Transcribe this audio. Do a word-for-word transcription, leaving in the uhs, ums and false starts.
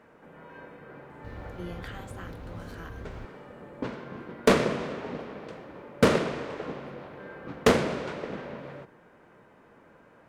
เลี้ยงค่ะสามตัวค่ะ